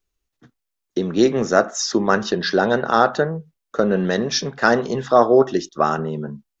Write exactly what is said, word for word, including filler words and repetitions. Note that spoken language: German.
Im Gegensatz zu manchen Schlangenarten können Menschen kein Infrarotlicht wahrnehmen.